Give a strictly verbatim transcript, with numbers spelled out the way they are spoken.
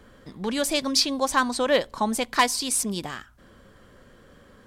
무료 세금 신고 사무소를 검색할 수 있습니다.